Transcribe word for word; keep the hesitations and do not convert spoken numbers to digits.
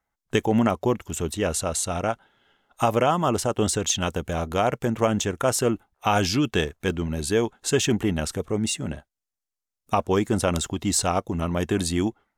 De comun acord cu soția sa, Sara, Avraam a lăsat-o însărcinată pe Agar pentru a încerca să-l ajute pe Dumnezeu să-și împlinească promisiunea. Apoi, când s-a născut Isaac un an mai târziu,